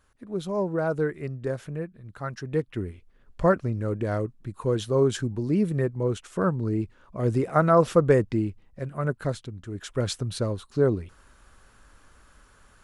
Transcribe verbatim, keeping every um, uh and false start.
It was all rather indefinite and contradictory, partly, no doubt, because those who believe in it most firmly are the analphabeti and unaccustomed to express themselves clearly.